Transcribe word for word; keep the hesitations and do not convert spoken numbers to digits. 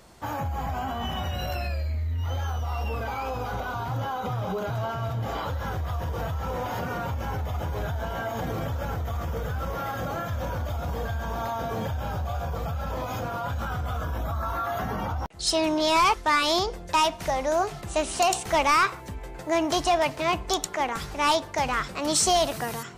शून्य pine type करू success करा, घंटीच्या बटनावर टिक करा, लाईक करा आणि शेअर करा.